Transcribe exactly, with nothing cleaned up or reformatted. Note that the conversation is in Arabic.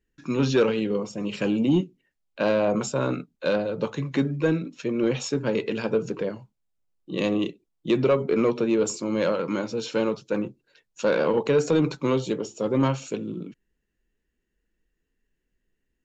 تكنولوجيا رهيبة مثلا يخليه آه مثلا آه دقيق جدا في إنه يحسب هي الهدف بتاعه. يعني يضرب النقطة دي بس وما ما ينساش فيها نقطة تانية. فهو كده استخدم التكنولوجيا بس استخدمها في ال...